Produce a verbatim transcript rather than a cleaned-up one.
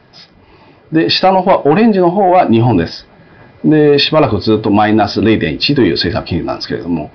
で、下の方は、オレンジの方は日本です。で、しばらくずっとマイナス れいてんいち という政策金利なんですけれども、